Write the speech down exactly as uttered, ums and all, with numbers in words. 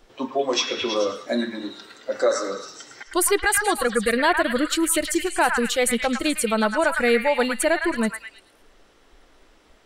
ту помощь, которую они будут оказывать. После просмотра губернатор вручил сертификаты участникам третьего набора краевого литературного